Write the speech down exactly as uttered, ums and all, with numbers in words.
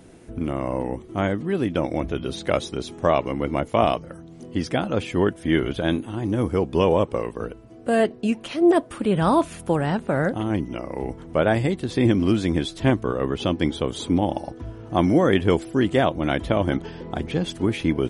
No, I really don't want to discuss this problem with my father. He's got a short fuse, and I know he'll blow up over it. But you cannot put it off forever. I know, but I hate to see him losing his temper over something so small. I'm worried he'll freak out when I tell him I just wish he was